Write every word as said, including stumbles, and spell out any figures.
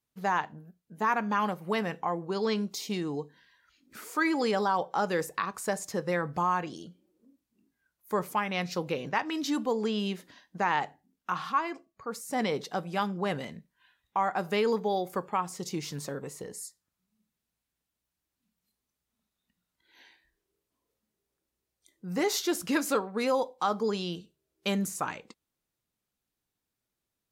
that that amount of women are willing to freely allow others access to their body for financial gain. That means you believe that a high percentage of young women are available for prostitution services. This just gives a real ugly insight